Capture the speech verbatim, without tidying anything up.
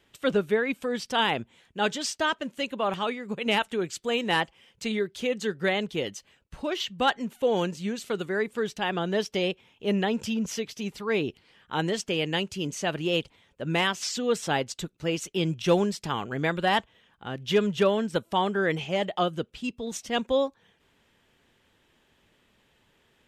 for the very first time. Now just stop and think about how you're going to have to explain that to your kids or grandkids. Push-button phones used for the very first time on this day in nineteen sixty-three. On this day in nineteen seventy-eight, the mass suicides took place in Jonestown. Remember that? Uh, Jim Jones, the founder and head of the People's Temple.